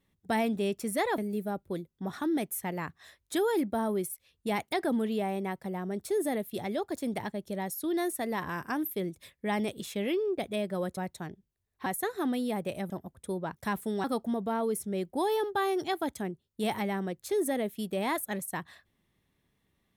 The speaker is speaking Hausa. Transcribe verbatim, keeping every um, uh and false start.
Bayan da ya ci zarafin Liverpool, Mohamed Salah, Joel Bowes ya ɗaga murya yana kalaman cin zarafi a lokacin da aka kira sunan Salah a Anfield ranar ishirin da ɗaya ga watan. Hasan hamayya da Everton Oktoba. Kafin haka kuma Bowes mai goyon bayan Everton ya yi alamar cin zarafi da yatsarsa